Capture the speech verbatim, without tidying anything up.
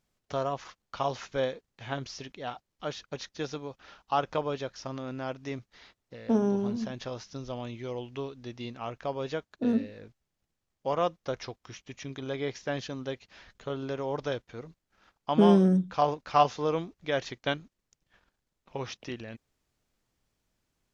taraf kalf ve hamstring ya, aş- açıkçası bu arka bacak sana önerdiğim, e, bu hani Hmm, sen çalıştığın zaman yoruldu dediğin arka bacak, hmm, e, orada da çok güçlü çünkü leg extension'daki curl'leri orada yapıyorum. Ama hmm. kal kalflarım gerçekten hoş değil yani.